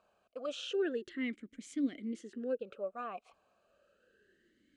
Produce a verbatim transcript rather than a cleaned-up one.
It was surely time for Priscilla and Missus Morgan to arrive.